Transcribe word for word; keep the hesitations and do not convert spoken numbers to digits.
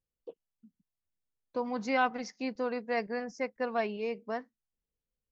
तो मुझे आप इसकी थोड़ी फ्रेग्रेंस चेक करवाइए एक बार।